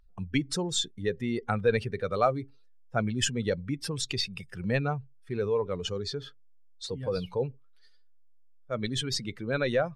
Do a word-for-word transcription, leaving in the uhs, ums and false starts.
Beatles, γιατί αν δεν έχετε καταλάβει, θα μιλήσουμε για Beatles και συγκεκριμένα, φίλε Δώρο, καλώς όρισες στο pod and com. Θα μιλήσουμε συγκεκριμένα για